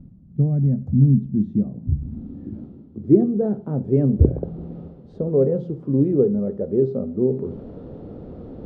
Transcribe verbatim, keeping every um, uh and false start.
História muito especial. Venda a venda. São Lourenço fluiu aí na minha cabeça, andou por